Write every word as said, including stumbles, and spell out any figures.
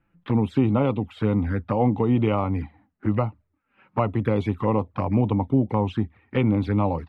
siihen ajatukseen, että onko ideaani hyvä vai pitäisikö odottaa muutama kuukausi ennen sen aloittamista.